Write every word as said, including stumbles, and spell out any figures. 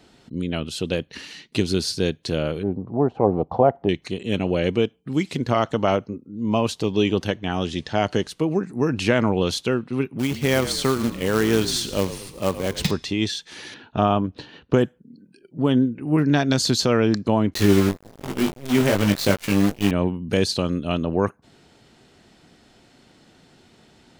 you know, so that gives us that uh, we're sort of eclectic in a way, but we can talk about most of the legal technology topics, but we're, we're generalists. There, we have certain areas of, of expertise, um, but when we're not necessarily going to, you have an exception, you know, based on, on the work